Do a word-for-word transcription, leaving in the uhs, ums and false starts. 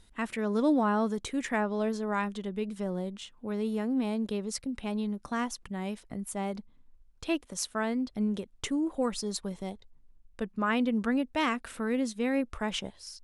After a little while, the two travelers arrived at a big village, where the young man gave his companion a clasp knife and said, "Take this, friend, and get two horses with it. But mind and bring it back, for it is very precious."